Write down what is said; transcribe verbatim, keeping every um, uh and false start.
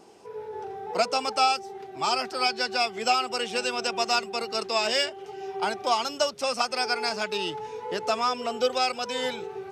प्रथमतःच महाराष्ट्र राज्याच्या विधान परिषदेमध्ये पदार्पण करतो आहे आणि तो आनंद उत्सव साजरा करण्यासाठी हे तमाम नंदुरबारमधील